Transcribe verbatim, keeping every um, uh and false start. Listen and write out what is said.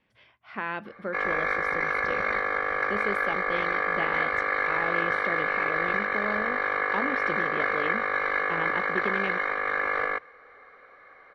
have virtual assistants do. This is something that I started hiring for almost immediately. Um, at the beginning of